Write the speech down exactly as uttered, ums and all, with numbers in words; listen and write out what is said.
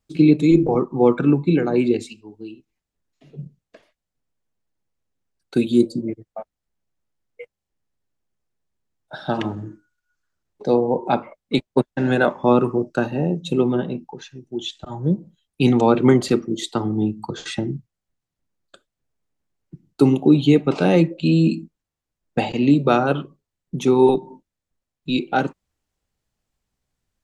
के लिए तो ये वाटरलू की लड़ाई जैसी हो गई। तो ये चीज, हाँ। तो अब एक क्वेश्चन मेरा और होता है, चलो मैं एक क्वेश्चन पूछता हूँ, इन्वायरमेंट से पूछता हूँ मैं एक क्वेश्चन। तुमको ये पता है कि पहली बार जो ये अर्थ